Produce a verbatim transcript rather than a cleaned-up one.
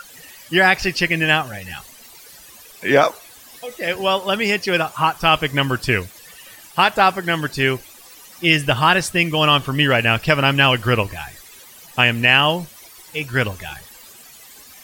You're actually chickening out right now. Yep. Okay, well, let me hit you with a hot topic number two. Hot topic number two is the hottest thing going on for me right now. Kevin, I'm now a griddle guy. I am now a griddle guy.